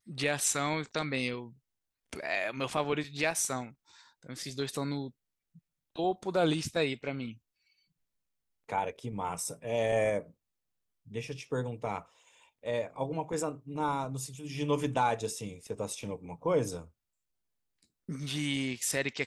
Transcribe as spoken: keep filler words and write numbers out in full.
De ação também, eu, é o meu favorito de ação. Então esses dois estão no topo da lista aí pra mim. Cara, que massa. É, deixa eu te perguntar, é, alguma coisa na, no sentido de novidade, assim, você tá assistindo alguma coisa? De série que